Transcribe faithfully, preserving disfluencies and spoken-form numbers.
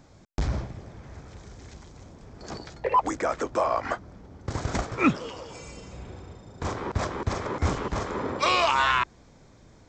We got the bomb.